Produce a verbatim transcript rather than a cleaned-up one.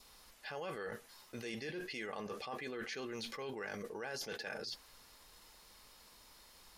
However, they did appear on the popular children's program Razzmatazz.